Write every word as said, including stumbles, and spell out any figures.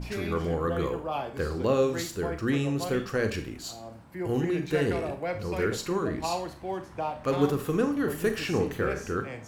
three or more ago. Their loves, their dreams, their tragedies. Only they know their stories. But with a familiar fictional character,